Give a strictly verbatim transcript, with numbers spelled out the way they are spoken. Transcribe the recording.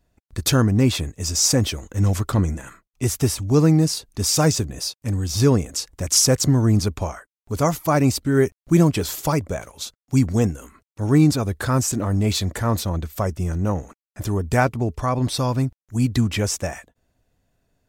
Determination is essential in overcoming them. It's this willingness, decisiveness, and resilience that sets Marines apart. With our fighting spirit, we don't just fight battles, we win them. Marines are the constant our nation counts on to fight the unknown. And through adaptable problem solving, we do just that.